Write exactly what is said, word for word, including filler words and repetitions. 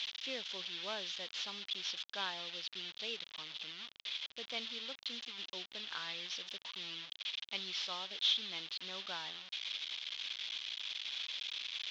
Fearful he was that some piece of guile was being played upon him, but then he looked into the open eyes of the Queen, and he saw that she meant no guile.